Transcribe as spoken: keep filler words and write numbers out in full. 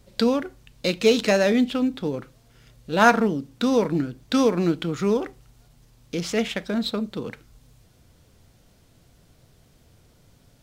Tour et qu'il cada un son tour. La roue tourne, tourne toujours, et c'est chacun son tour.